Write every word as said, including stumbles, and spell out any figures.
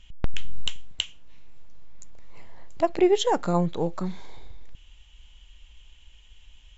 так привяжи аккаунт okko